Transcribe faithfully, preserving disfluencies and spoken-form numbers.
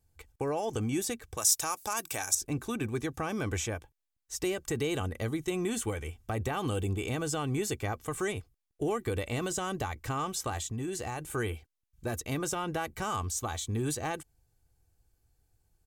for all the music plus top podcasts included with your Prime membership. Stay up to date on everything newsworthy by downloading the Amazon Music app for free or go to amazon.com slash news ad free. That's amazon.com slash news ad free.